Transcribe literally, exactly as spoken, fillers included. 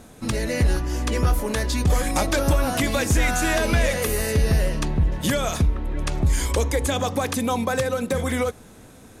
Apepon kiva Z T M X. Yeah. Okay, taba kwati nomba lelo ndebulilo.